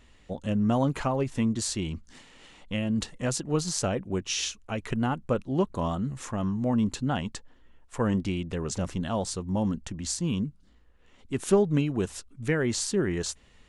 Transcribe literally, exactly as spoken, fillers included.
and melancholy thing to see. And as it was a sight which I could not but look on from morning to night, for indeed there was nothing else of moment to be seen, it filled me with very serious